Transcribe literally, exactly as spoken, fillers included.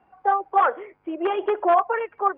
তারপর সিবিআই কে কোঅপারেট করবে।